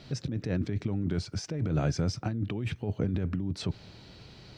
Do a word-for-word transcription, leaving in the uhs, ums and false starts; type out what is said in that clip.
ist mit der Entwicklung des Stabilizers ein Durchbruch in der Blutzucker